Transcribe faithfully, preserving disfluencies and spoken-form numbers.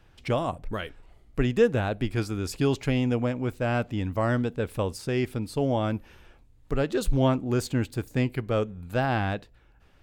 job. Right. But he did that because of the skills training that went with that, the environment that felt safe and so on. But I just want listeners to think about that